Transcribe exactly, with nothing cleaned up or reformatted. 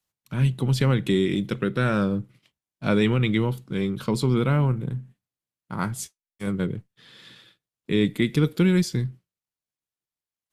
Ay, ¿cómo se llama el que interpreta a, a Daemon en Game of en House of the Dragon? Eh, Ah, sí, ándale. Eh, ¿qué, qué doctor era ese?